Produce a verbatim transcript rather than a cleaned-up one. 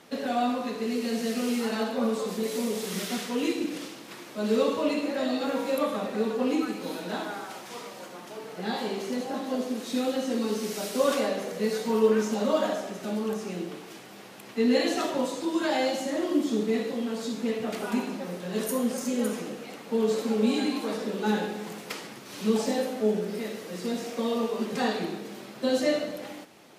El trabajo que tienen que hacer los liderazgos, los sujetos, los sujetos políticos. Cuando digo política no me refiero a partido político, ¿verdad? ¿Ya? Es estas construcciones emancipatorias, descolonizadoras que estamos haciendo. Tener esa postura es ser un sujeto, una sujeta política, tener conciencia, construir y cuestionar, no ser objeto. Eso es todo lo contrario. Entonces,